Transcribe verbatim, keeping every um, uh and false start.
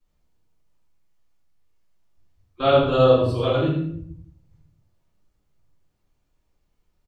لا ده برتغالي.